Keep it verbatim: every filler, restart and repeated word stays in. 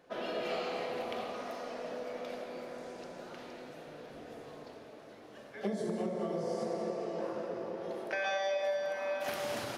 Es un